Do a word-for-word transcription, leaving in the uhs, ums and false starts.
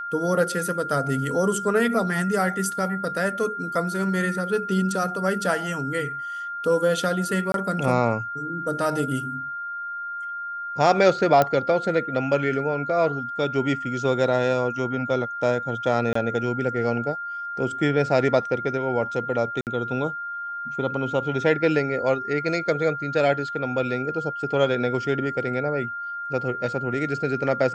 तो वो और अच्छे से बता देगी। और उसको ना एक मेहंदी आर्टिस्ट का भी पता है, तो कम से कम मेरे हिसाब से तीन चार तो भाई चाहिए होंगे। तो वैशाली से एक बार हाँ कंफर्म बता देगी। हाँ, मैं उससे बात करता हूँ, उससे एक नंबर ले लूंगा उनका, और उसका जो भी फीस वगैरह है और जो भी उनका लगता है खर्चा आने जाने का जो भी लगेगा उनका, तो उसकी मैं सारी बात करके तेरे को व्हाट्सएप पे ड्राफ्टिंग कर दूंगा। फिर अपन उस हिसाब से डिसाइड कर लेंगे, और एक नहीं कम से कम तीन चार आर्टिस्ट के नंबर लेंगे, तो सबसे थोड़ा नेगोशिएट भी करेंगे ना भाई। ऐसा थो, ऐसा थोड़ी कि जिसने जितना पैसा